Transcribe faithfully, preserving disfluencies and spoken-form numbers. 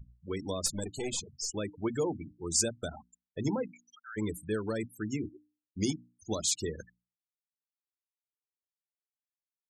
weight loss medications like Wegovy or Zepbound, and you might be wondering if they're right for you. Meet PlushCare.